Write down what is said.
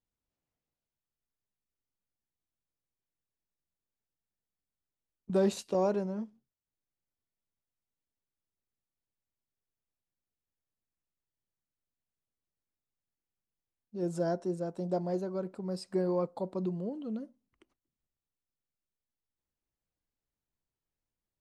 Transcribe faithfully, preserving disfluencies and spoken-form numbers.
Da história, né? Exato, exato. Ainda mais agora que o Messi ganhou a Copa do Mundo, né?